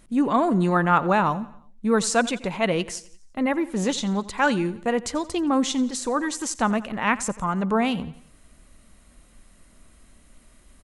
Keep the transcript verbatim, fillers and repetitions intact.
You own you are not well, you are subject to headaches, and every physician will tell you that a tilting motion disorders the stomach and acts upon the brain.